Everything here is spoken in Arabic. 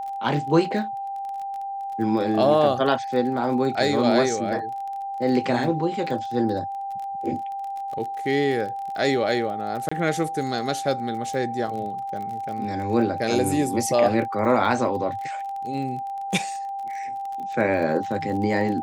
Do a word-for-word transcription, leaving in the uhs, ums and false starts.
عارف بويكا الم... اللي كان اه، طالع في فيلم عامل بويكا اللي هو ايوه الممثل ايوه ده، ايوه. اللي كان عامل امم. بويكا كان في الفيلم ده. اوكي. ايوه ايوه، انا انا فاكر إن انا شفت م- مشهد من المشاهد دي عموما، كان كان يعني بقول لك كان كان لذيذ مسك بصراحة. امير كرارة عزا ودار. امم. ف... فكان يعني